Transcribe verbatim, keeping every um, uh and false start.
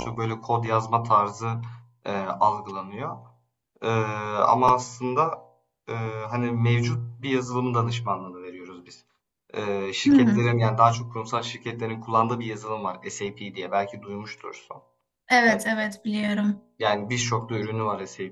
çok böyle kod yazma tarzı e, algılanıyor. E, ama aslında e, hani mevcut bir yazılım danışmanlığını veriyoruz biz. E, şirketlerin yani daha çok kurumsal şirketlerin kullandığı bir yazılım var, S A P diye, belki duymuştursun. Evet, evet biliyorum. Yani birçok da ürünü var S A